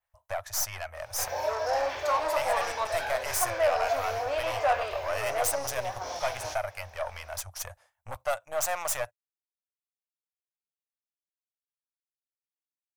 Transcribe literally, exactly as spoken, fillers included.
teaksi siinä mielessä. Eikä ne nyt mitenkään essentiaalikaan peliin. Ei ne ole semmoisia niin kaikista tärkeimpiä ominaisuuksia. Mutta ne on semmoisia,